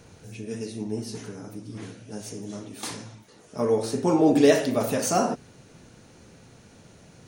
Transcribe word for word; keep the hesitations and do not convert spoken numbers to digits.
Je vais résumer ce que avait dit l'enseignement du frère. Alors, c'est Paul Moncler qui va faire ça.